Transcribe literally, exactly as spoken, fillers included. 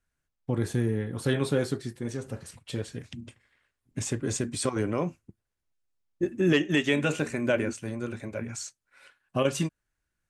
por ese, o sea, yo no sabía de su existencia hasta que escuché ese, ese, ese episodio, ¿no? Le- leyendas legendarias, leyendas legendarias. A ver si